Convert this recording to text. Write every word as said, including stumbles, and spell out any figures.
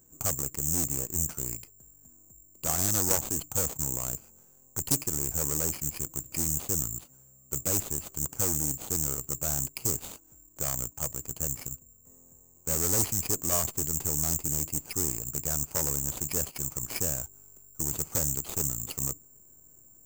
public and media intrigue. Diana Ross's personal life, particularly her relationship with Gene Simmons, the bassist and co-lead singer of the band Kiss, garnered public attention. Their relationship lasted until nineteen eighty-three and began following a suggestion from Cher, who was a friend of Simmons from a